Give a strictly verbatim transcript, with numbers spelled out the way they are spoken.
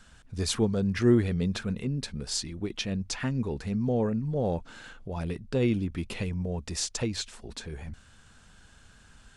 This woman drew him into an intimacy which entangled him more and more, while it daily became more distasteful to him.